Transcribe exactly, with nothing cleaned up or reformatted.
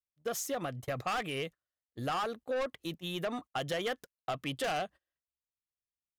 युद्धस्य मध्यभागे लाल् कोट् इतीदम् अजयत् अपि च